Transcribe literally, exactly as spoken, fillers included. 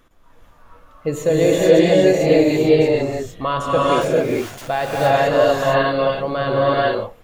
His solution is his masterpiece, Bachelor and Romano.